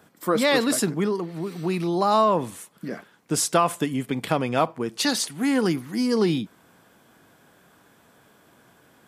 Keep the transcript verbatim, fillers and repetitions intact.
fresh yeah, listen, we, we we love yeah. the stuff that you've been coming up with. Just really, really